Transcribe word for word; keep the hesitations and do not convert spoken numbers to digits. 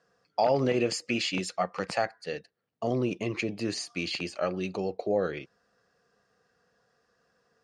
All native species are protected; only introduced species are legal quarry.